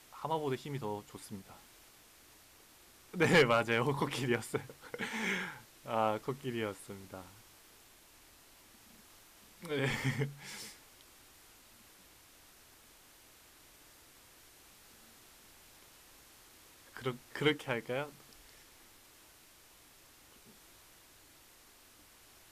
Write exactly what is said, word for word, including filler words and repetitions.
하마보드 힘이 더 좋습니다. 네, 맞아요. 코끼리였어요. 아, 코끼리였습니다. 네. 그러, 그렇게 할까요?